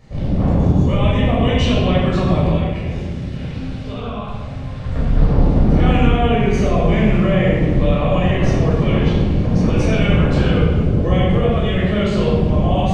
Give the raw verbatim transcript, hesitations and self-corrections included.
Well, I need my windshield wipers on my bike. Uh, kind of know it's uh, wind and rain, but I want to get some more footage. So let's head over to where I grew up on the Intercoastal. My mom's